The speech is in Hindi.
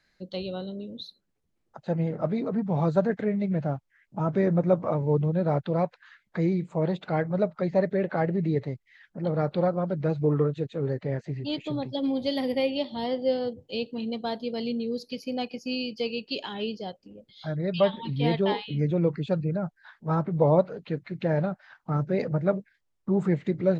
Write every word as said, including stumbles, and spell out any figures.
बताइए वाला न्यूज। अच्छा नहीं, अभी अभी बहुत ज्यादा ट्रेंडिंग में था वहां पे, मतलब अ, वो उन्होंने रातों रात कई फॉरेस्ट काट, मतलब कई सारे पेड़ काट भी दिए थे, मतलब रातों रात वहां पे दस बुलडोजर चल रहे थे, ऐसी ये तो सिचुएशन थी। मतलब मुझे लग रहा है ये हर एक महीने बाद ये वाली न्यूज किसी ना किसी जगह की आ ही जाती है अरे कि बट यहाँ के ये जो हटाए। ये जो लोकेशन थी ना, वहां पे बहुत, क्योंकि क्या है ना, वहां पे मतलब टू फिफ्टी प्लस